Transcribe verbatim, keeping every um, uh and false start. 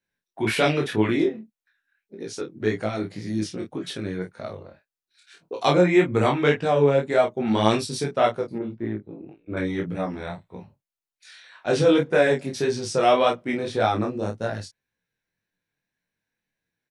कुसंग छोड़िए, ये सब बेकार की चीज, इसमें कुछ नहीं रखा हुआ है। तो अगर ये भ्रम बैठा हुआ है कि आपको मांस से ताकत मिलती है, तो नहीं, ये भ्रम है आपको। ऐसा लगता है कि जैसे शराब पीने से आनंद आता है,